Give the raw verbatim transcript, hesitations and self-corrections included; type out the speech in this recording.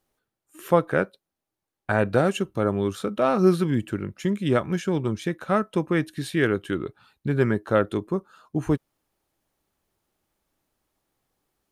Fakat eğer daha çok param olursa daha hızlı büyütürdüm. Çünkü yapmış olduğum şey kartopu etkisi yaratıyordu. Ne demek kartopu? Ufa